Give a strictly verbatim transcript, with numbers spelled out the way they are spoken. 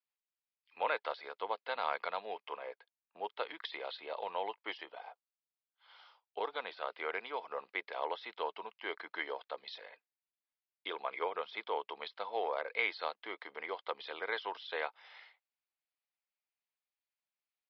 Monet asiat ovat tänä aikana muuttuneet, mutta yksi asia on ollut pysyvää. Organisaatioiden johdon pitää olla sitoutunut työkykyjohtamiseen. Ilman johdon sitoutumista H R ei saa työkyvyn johtamiselle resursseja